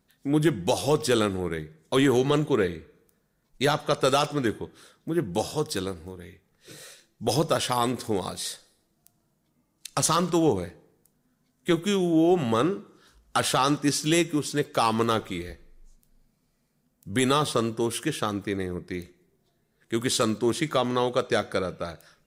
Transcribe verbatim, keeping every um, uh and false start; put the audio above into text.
मुझे बहुत जलन हो रही, और ये हो मन को रहे, ये आपका तदात में देखो, मुझे बहुत जलन हो रही, बहुत अशांत हूं आज। अशांत तो वो है क्योंकि वो मन अशांत इसलिए कि उसने कामना की है। बिना संतोष के शांति नहीं होती, क्योंकि संतोषी कामनाओं का त्याग कराता है।